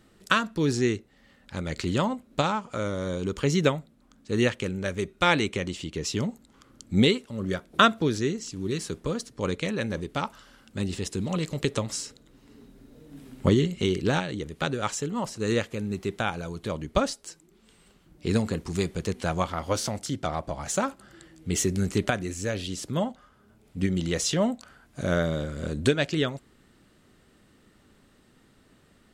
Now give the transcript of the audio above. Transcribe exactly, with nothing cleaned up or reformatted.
imposée à ma cliente par euh, le président. C'est-à-dire qu'elle n'avait pas les qualifications, mais on lui a imposé, si vous voulez, ce poste pour lequel elle n'avait pas manifestement les compétences. Vous voyez ? Et là, il n'y avait pas de harcèlement. C'est-à-dire qu'elle n'était pas à la hauteur du poste, et donc elle pouvait peut-être avoir un ressenti par rapport à ça, mais ce n'était pas des agissements d'humiliation euh, de ma cliente.